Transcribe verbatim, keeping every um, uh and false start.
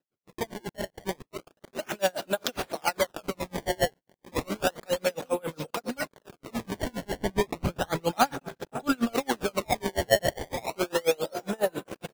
احنا نقف على من القوائم المقدمه نتعاملوا معاه. كل ما روج من اعمال